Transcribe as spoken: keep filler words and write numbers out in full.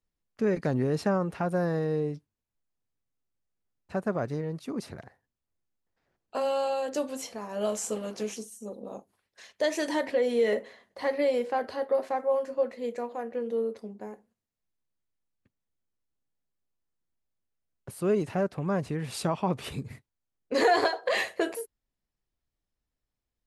对，感觉像他在他在把这些人救起来。呃，救不起来了，死了就是死了。但是他可以，他可以发他光发光之后可以召唤更多的同伴。所以他的同伴其实是消耗品。